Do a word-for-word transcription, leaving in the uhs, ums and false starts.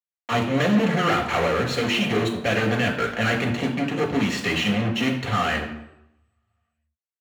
I've mended her up, however, so she goes better than ever, and I can take you to the police station in jig time.